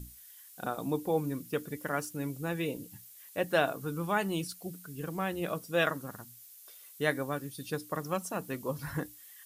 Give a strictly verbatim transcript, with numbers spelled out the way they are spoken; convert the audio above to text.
э, мы помним те прекрасные мгновения. Это выбивание из Кубка Германии от Вердера. Я говорю сейчас про двадцатый год.